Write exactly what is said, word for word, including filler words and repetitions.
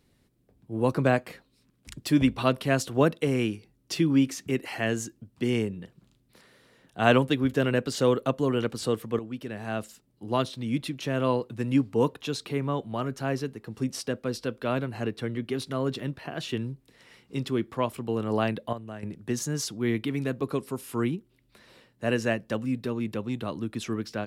Welcome back to the podcast. What a two weeks it has been. I don't think we've done an episode, uploaded an episode for about a week and a half, launched a new YouTube channel. The new book just came out, Monetize It, the complete step-by-step guide on how to turn your gifts, knowledge, and passion into a profitable and aligned online business. We're giving that book out for free. That is at w w w dot lucas rubix dot